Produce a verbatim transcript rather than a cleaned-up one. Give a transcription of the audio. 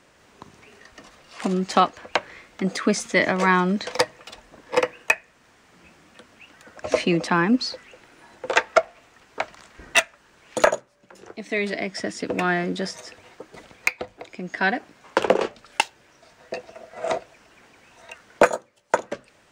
on the top and twist it around a few times. If there is excessive wire, just you can cut it.